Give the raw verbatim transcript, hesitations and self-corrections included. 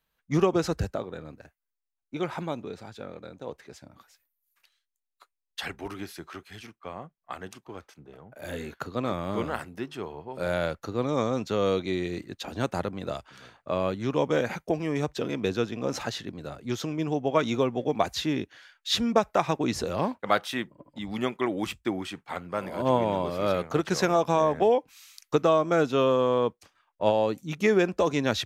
유럽에서 됐다 그랬는데 이걸 한반도에서 하자 그랬는데 어떻게 생각하세요? 잘 모르겠어요. 그렇게 해줄까? 안 해줄 것 같은데요. 에이 그거는 그거는 안 되죠. 예, 그거는 저기 전혀 다릅니다. 네. 어 유럽의 핵 공유 협정이 맺어진 건 사실입니다. 유승민 후보가 이걸 보고 마치 신받다 하고 있어요. 그러니까 마치 이 운영권 오십 대 오십 반반 가지고 있는 어, 것을 예, 그렇게 생각하죠. 네. 생각하고 그다음에 저 어 이게 웬 떡이냐 싶.